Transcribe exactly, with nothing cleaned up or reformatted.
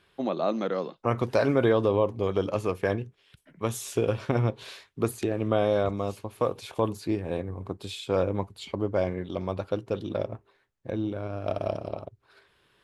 هما اللي علم رياضة. انا كنت علم رياضة برضه للاسف يعني. بس بس يعني ما ما توفقتش خالص فيها يعني، ما كنتش ما كنتش حاببها يعني لما دخلت ال ال